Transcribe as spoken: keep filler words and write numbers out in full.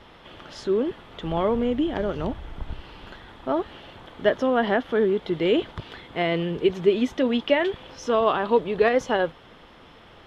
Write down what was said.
soon, tomorrow maybe, I don't know. Well, that's all I have for you today, and it's the Easter weekend, so I hope you guys have